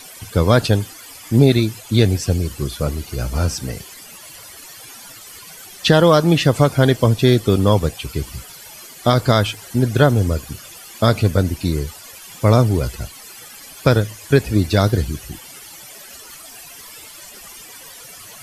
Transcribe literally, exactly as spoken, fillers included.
کا واچن میری یعنی سمیر گوسوامی کی آواز میں۔ چاروں آدمی شفا کھانے پہنچے تو نو بج چکے تھے۔ آکاش ندرا میں مگن آنکھیں بند کیے پڑا ہوا تھا، پر پرتھوی جاگ رہی تھی۔